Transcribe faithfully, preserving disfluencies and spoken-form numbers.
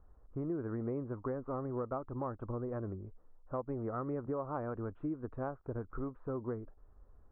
He knew the remains of Grant's army were about to march upon the enemy, helping the Army of the Ohio to achieve the task that had proved so great.